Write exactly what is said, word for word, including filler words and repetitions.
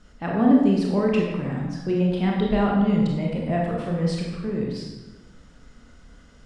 At one of these orchard grounds, we encamped about noon to make an effort for Mister Preuss.